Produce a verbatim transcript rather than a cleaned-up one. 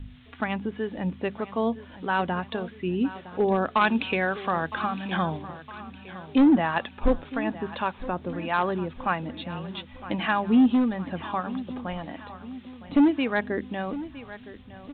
Francis's encyclical Laudato Si, or On Care for Our Common Home. In that, Pope Francis talks about the reality of climate change and how we humans have harmed the planet. Timothy Record notes,